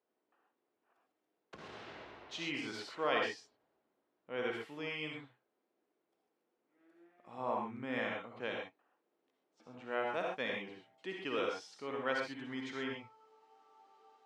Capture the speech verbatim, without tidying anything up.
Jesus Christ. Alright, they're fleeing. Oh, man. Okay. Let's undraft that thing. It's ridiculous. Let's go to rescue Dimitri.